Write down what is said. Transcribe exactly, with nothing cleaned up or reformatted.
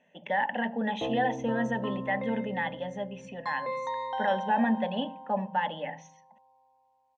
Amèrica reconeixia les seves habilitats ordinàries addicionals, però els va mantenir com pàries.